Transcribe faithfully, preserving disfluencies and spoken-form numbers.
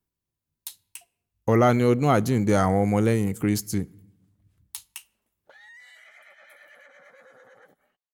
Ọ̀la ni ọdún àjíǹde àwọn ọmọlẹ́yìn Kristi.